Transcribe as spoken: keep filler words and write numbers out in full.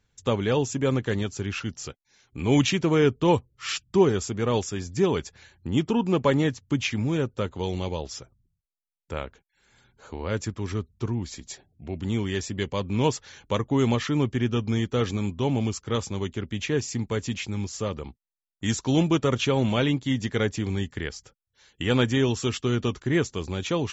Заставлял себя, наконец, решиться. Но учитывая то, что я собирался сделать, нетрудно понять, почему я так волновался. Так, хватит уже трусить, бубнил я себе под нос, паркуя машину перед одноэтажным домом из красного кирпича с симпатичным садом. Из клумбы торчал маленький декоративный крест. Я надеялся, что этот крест означал,